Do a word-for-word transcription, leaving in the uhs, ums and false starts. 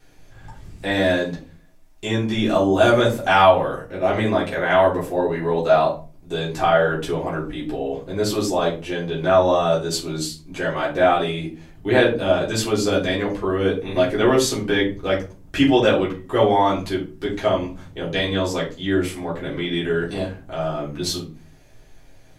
And in the eleventh hour, and I mean like an hour before we rolled out the entire to one hundred people, and this was like Jen Danella, this was Jeremiah Dowdy, we had, uh, this was uh, Daniel Pruitt, mm-hmm. like there was some big, like, people that would go on to become, you know, Danielle's like years from working at MeatEater. Yeah. Um, this was